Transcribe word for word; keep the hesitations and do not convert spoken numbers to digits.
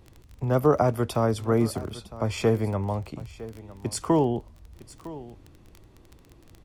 Never advertise razors by shaving a monkey. It's cruel. It's cruel.